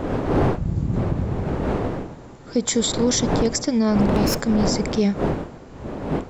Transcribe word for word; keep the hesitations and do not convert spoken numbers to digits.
хочу слушать тексты на английском языке